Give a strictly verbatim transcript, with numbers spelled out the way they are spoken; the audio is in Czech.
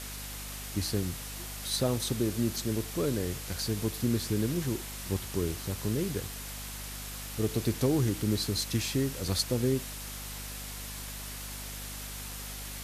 Když jsem sám v sobě vnitřně odpojený, tak se od té mysli nemůžu odpojit, to jako nejde. Proto ty touhy, tu mysl stišit a zastavit